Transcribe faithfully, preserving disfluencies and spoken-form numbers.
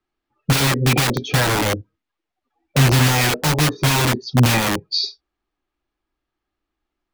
It began to tremble, and the Nile overflowed its banks.